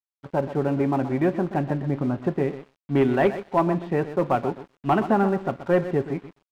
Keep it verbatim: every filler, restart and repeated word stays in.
ఒకసారి చూడండి. మన వీడియోస్ అండ్ కంటెంట్ మీకు నచ్చితే మీ లైక్, కామెంట్, షేర్స్తో పాటు మన ఛానల్ని సబ్స్క్రైబ్ చేసి